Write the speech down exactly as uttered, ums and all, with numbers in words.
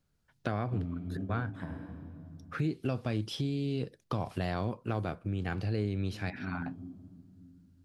แต่ว่าผมรู้สึกว่าเฮ้ยเราไปที่เกาะแล้วเราแบบมีน้ำทะเลมีชายหาด